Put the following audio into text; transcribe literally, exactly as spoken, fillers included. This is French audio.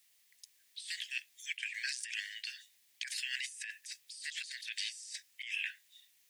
Centre route du Mas des Landes, quatre-vingt-dix-sept, cent soixante-dix Isle